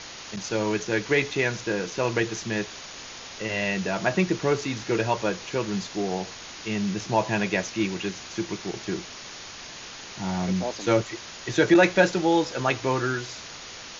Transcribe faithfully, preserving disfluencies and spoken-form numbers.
And so it's a great chance to celebrate the Smith. And um, I think the proceeds go to help a children's school in the small town of Gasquet, which is super cool too. Um, That's awesome. So if, you, so if you like festivals and like boaters,